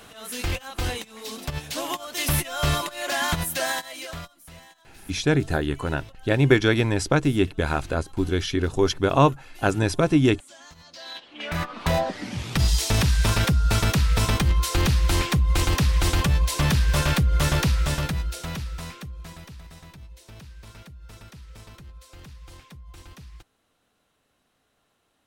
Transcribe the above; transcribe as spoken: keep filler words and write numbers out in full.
بیشتری تهیه کنن، یعنی به جای نسبت یک به هفت از پودر شیر خشک به آب از نسبت یک